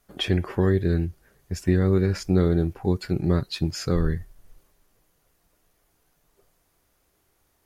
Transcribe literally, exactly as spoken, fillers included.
Chinchroydon is the earliest known important match in Surrey.